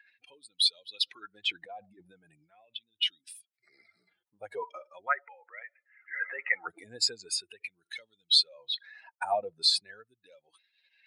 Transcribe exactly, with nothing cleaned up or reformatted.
impose themselves, lest peradventure God give them an acknowledging of the truth. Like a, a, a light bulb, right? That they can, and it says this, that they can recover themselves out of the snare of the devil